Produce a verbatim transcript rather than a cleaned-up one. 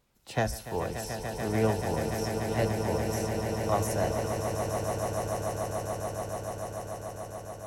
Chest voice, real voice, head voice, falsetto.